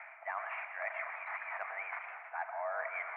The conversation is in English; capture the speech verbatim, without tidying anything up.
down the stretch when you see some of these teams that are in